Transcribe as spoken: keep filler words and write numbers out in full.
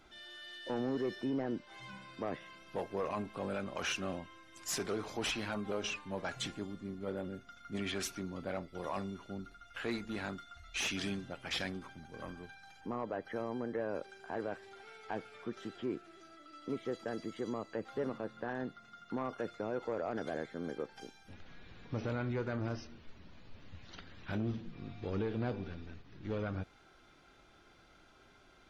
امور دینم باش. با قرآن کاملا آشنا، صدای خوشی هم داشت. ما بچه که بودیم یادمه می‌نشستیم مادرم قرآن میخوند، خیلی هم شیرین و قشنگ میخوند قرآن رو. ما بچه هامون رو هر وقت از کوچیکی میشستن پیش ما قصه میخواستن، ما قصه های قرآن رو براشون میگفتیم. مثلا یادم هست هنوز بالغ نبودم، یادم هست